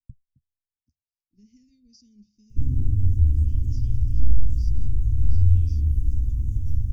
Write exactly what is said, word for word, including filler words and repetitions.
The heather was on fire, and he could see flowers and roses.